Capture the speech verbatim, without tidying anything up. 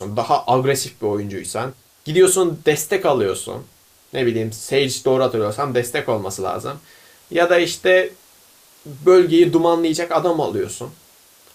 daha agresif bir oyuncuysan gidiyorsun destek alıyorsun. Ne bileyim Sage doğru hatırlıyorsam destek olması lazım. Ya da işte bölgeyi dumanlayacak adam alıyorsun.